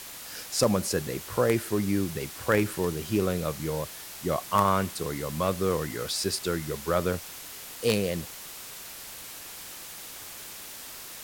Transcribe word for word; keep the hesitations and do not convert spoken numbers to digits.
Someone said they pray for you. They pray for the healing of your, your aunt or your mother or your sister, your brother. And